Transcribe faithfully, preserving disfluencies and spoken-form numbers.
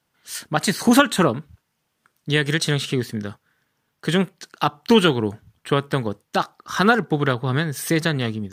마치 소설처럼 이야기를 진행시키고 있습니다. 그중 압도적으로 좋았던 것 딱 하나를 뽑으라고 하면 세잔 이야기입니다.